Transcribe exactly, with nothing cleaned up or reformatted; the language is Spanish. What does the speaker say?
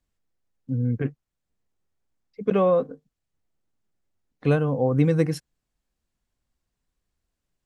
Mm, pe- sí, pero claro, o dime de qué.